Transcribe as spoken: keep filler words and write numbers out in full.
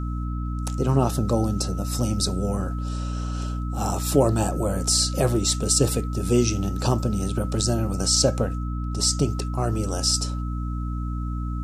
they don't often go into the Flames of War uh, format where it's every specific division and company is represented with a separate, distinct army list.